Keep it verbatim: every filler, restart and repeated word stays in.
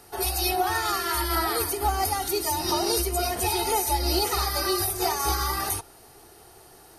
こんにちは。こんにちは要记得，こんにちは就是日本你好的意思啊。